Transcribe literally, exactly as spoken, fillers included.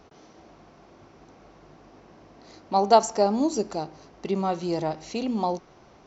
молдавская музыка примавера фильм молдавия